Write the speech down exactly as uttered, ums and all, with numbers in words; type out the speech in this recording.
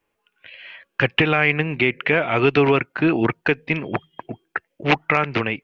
கற்றிலனாயினுங் கேட்க அஃதொருவற்கு ஒற்கத்தின் ஊற்றாந் துணை